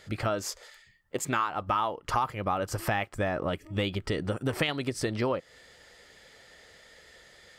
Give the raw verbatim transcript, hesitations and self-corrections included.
because it's not about talking about it. It's the fact that like they get to the, the family gets to enjoy it.